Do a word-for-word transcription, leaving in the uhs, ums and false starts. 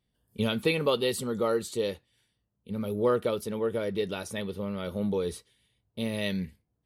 You know, I'm thinking about this in regards to, you know, my workouts and a workout I did last night with one of my homeboys. And